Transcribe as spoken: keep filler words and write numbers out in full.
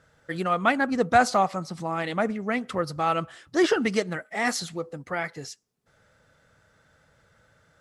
You know, it might not be the best offensive line. It might be ranked towards the bottom, but they shouldn't be getting their asses whipped in practice.